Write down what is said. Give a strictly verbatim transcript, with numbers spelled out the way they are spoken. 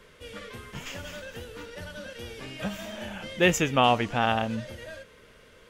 This is Marvipan.